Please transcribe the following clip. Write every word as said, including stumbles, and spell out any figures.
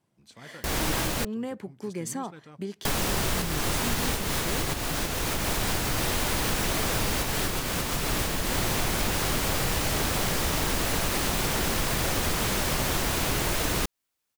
동네 복국에서 밀키